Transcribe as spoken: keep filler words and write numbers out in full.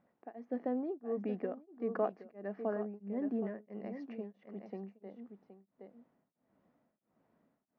But as the family grew bigger, they got together for the reunion dinner and exchanged greetings then.